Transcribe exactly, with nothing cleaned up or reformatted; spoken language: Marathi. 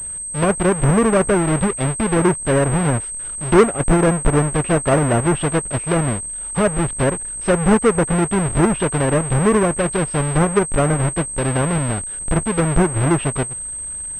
मात्र धनुर्वाताविरोधी अँटीबॉडीज तयार होण्यास दोन आठवड्यांपर्यंतचा काळ लागू शकत असल्याने हा बूस्टर सध्याच्या दखलीतून होऊ शकणाऱ्या धनुर्वाताच्या संभाव्य प्राणघातक परिणामांना प्रतिबंध घालू शकत